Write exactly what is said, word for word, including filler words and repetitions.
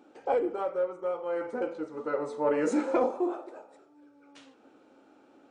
I did not, that was not my intentions, but that was funny as hell.